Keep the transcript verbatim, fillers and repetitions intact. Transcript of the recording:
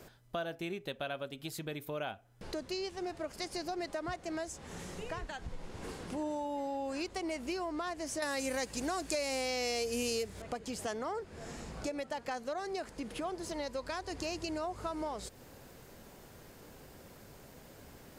Παρατηρείται παραβατική συμπεριφορά. Το τι είδαμε προχτές εδώ με τα μάτια μας, που ήταν δύο ομάδες Ιρακινών και Πακιστανών και με τα καδρόνια χτυπιόντουσαν εδώ κάτω και έγινε ο χαμός.